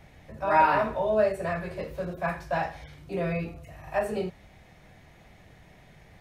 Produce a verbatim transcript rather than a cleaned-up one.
Right. I'm always an advocate for the fact that, you know, as an